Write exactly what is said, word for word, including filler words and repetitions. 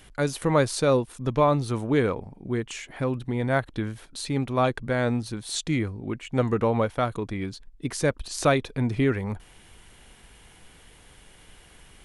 As for myself, the bonds of will, which held me inactive, seemed like bands of steel which numbered all my faculties, except sight and hearing.